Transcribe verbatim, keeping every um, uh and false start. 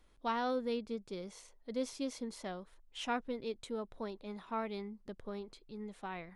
While they did this, Odysseus himself sharpened it to a point and hardened the point in the fire.